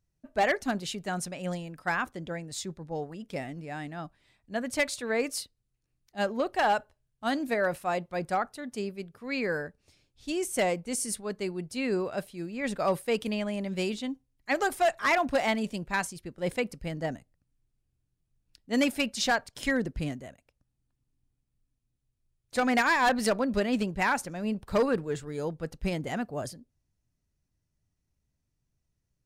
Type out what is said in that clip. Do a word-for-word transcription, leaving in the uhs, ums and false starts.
Better time to shoot down some alien craft than during the Super Bowl weekend. Yeah, I know. Another texter rates, uh, look up, unverified by Doctor David Greer. He said this is what they would do a few years ago. Oh, fake an alien invasion? I look, I don't put anything past these people. They faked a pandemic. Then they faked a shot to cure the pandemic. So, I mean, I, I, was, I wouldn't put anything past them. I mean, COVID was real, but the pandemic wasn't.